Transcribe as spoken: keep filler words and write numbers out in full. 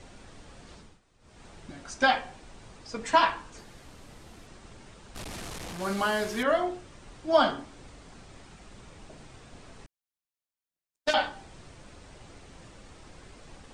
Next step, subtract. one minus zero, one. Step.